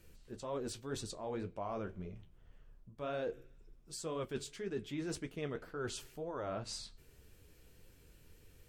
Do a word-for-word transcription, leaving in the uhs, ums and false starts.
It's always, this verse has always bothered me. But so if it's true that Jesus became a curse for us,